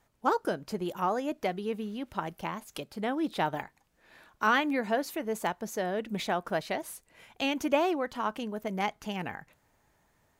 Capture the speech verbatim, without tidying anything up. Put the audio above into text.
Welcome to the Ollie at W V U podcast, Get to Know Each Other. I'm your host for this episode, Michelle Clusius, and today we're talking with Annette Tanner.